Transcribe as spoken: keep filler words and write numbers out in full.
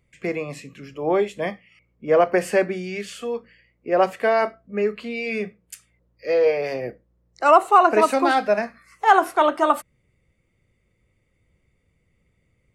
experiência entre os dois, né? E ela percebe isso e ela fica meio que é, ela fala pressionada, que ela ficou, né? Ela fala que ela